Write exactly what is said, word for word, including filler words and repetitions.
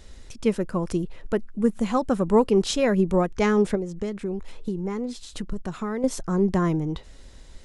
difficulty, but with the help of a broken chair he brought down from his bedroom, he managed to put the harness on Diamond.